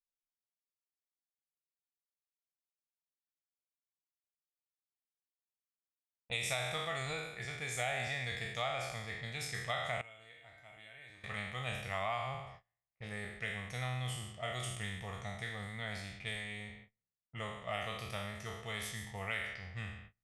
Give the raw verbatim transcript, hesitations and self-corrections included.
Exacto, por eso, eso te estaba diciendo que todas las consecuencias que pueda acarrear, acarrear eso, por ejemplo en el trabajo, que le pregunten a uno su- algo súper importante cuando uno decir que lo, algo totalmente opuesto, incorrecto. Hmm.